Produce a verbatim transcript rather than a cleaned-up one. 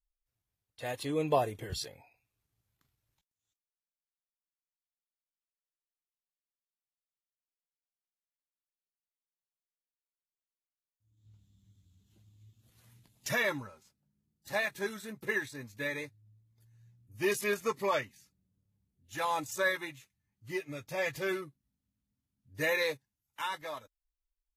Tattoo and body piercing. Tamra's Tattoos and Piercings, Daddy. This is the place. John Savage getting a tattoo. Daddy, I got it.